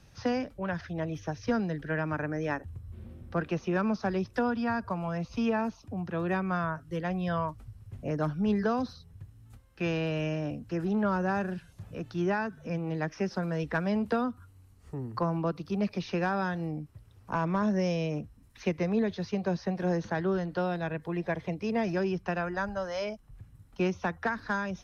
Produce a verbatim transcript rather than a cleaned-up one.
una finalización del programa Remediar. Porque si vamos a la historia, como decías, un programa del año eh, dos mil dos que, que vino a dar equidad en el acceso al medicamento, hmm. con botiquines que llegaban a más de siete mil ochocientos centros de salud en toda la República Argentina, y hoy estar hablando de que esa caja,